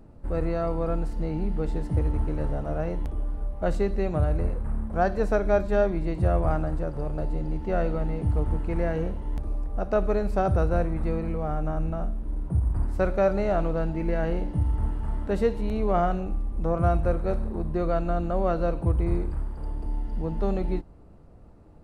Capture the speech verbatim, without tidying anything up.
पर्यावरण स्नेही बसेस खरेदी केल्या जाणार आहेत असे ते म्हणाले। राज्य सरकारच्या विजेच्या वाहनांच्या धोरणाचे नीती आयोगाने कौतुक केले आहे। आतापर्यंत सात हजार विजेवरील वाहनांना सरकारने अनुदान दिले आहे। तसेच ई वाहन धोरणांतर्गत उद्योगांना नऊ हजार कोटी गुंतवणुकी